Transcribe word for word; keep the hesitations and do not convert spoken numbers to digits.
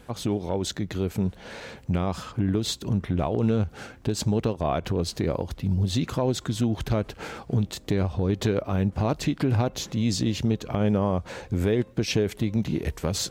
Ach so rausgegriffen nach Lust und Laune des Moderators, der auch die Musik rausgesucht hat und der heute ein paar Titel hat, die sich mit einer Welt beschäftigen, die etwas